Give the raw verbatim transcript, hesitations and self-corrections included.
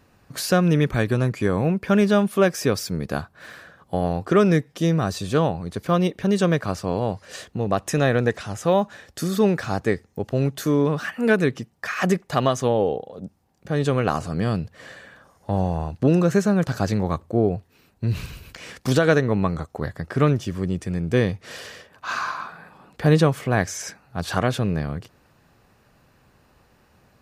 육삼님이 발견한 귀여움 편의점 플렉스였습니다. 어, 그런 느낌 아시죠? 이제 편의, 편의점에 가서, 뭐, 마트나 이런 데 가서 두 손 가득, 뭐, 봉투 한가득 이렇게 가득 담아서 편의점을 나서면, 어, 뭔가 세상을 다 가진 것 같고, 음, 부자가 된 것만 같고, 약간 그런 기분이 드는데, 아, 편의점 플렉스. 아주 잘하셨네요.